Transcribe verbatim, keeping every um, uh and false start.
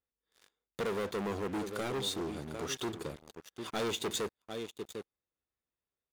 Prvé to mohlo být Karlsruhe nebo Stuttgart. A ještě před, a ještě před